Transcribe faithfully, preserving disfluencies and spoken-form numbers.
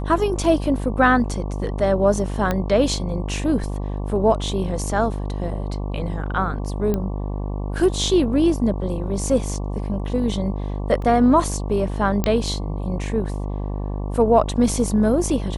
Having taken for granted that there was a foundation in truth for what she herself had heard in her aunt's room, could she reasonably resist the conclusion that there must be a foundation in truth for what Missus Mosey had